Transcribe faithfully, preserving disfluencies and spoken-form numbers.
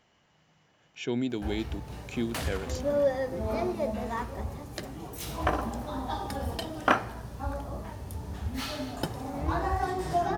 Show me the way to Kew Terrace.